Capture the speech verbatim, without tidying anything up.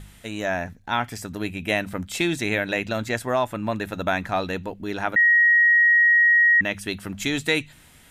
A uh, artist of the week again from Tuesday here in Late Lunch. Yes, we're off on Monday for the bank holiday, but we'll have it next week from Tuesday.